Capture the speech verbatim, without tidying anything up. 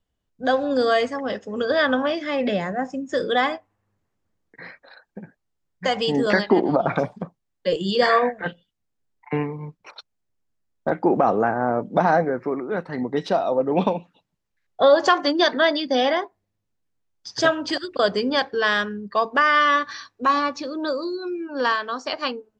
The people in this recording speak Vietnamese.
Đông người xong rồi phụ nữ là nó mới hay đẻ ra sinh sự đấy. Tại vì thường Các người đàn cụ ông bảo để ý đâu. các, ừ, các cụ bảo là ba người phụ nữ là thành một cái chợ mà đúng không? Ừ, trong tiếng Nhật nó là như thế đấy. Trong chữ của tiếng Nhật là có ba ba chữ nữ là nó sẽ thành